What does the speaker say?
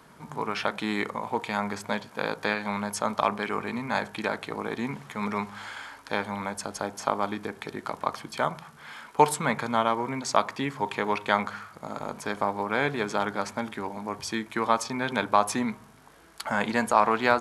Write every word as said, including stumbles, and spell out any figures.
որոշակի հոգեհանգստներ տեղի ունեցան տարբեր օրերին, նաև կիրակի օրերին Գյումրում տեղի ունեցած այդ ցավալի դեպքերի կապակցությամբ։ Փորձում ենք հնարավորինս ակտիվ հոգևոր կյանք ձևավորել եւ զարգացնել գյուղում, որպեսզի գյուղացիներն էլ բացի իրենց առօրյա